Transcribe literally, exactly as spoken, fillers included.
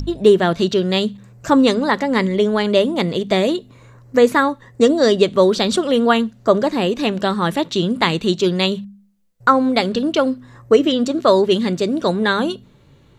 đi vào thị trường này, không những là các ngành liên quan đến ngành y tế. Về sau, những người dịch vụ sản xuất liên quan cũng có thể thêm cơ hội phát triển tại thị trường này. Ông Đặng Trấn Trung, Ủy viên Chính phủ Viện Hành Chính cũng nói,